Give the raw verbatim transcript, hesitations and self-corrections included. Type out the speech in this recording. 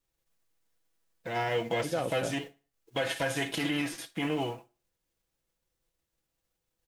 Ah, eu gosto Legal, de cara. fazer. Gosto de fazer aquele supino.